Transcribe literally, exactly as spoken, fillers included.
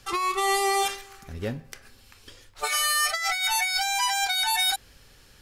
And again.